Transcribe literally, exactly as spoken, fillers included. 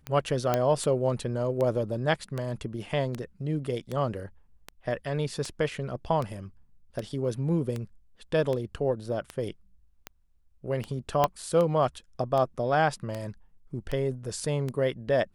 much as I also want to know whether the next man to be hanged at Newgate yonder had any suspicion upon him that he was moving steadily towards that fate, when he talked so much about the last man who paid the same great debt